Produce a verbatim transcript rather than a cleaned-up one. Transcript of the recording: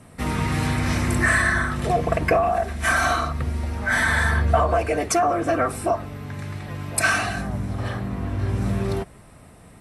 Oh my God. How am I going to tell her that her fault?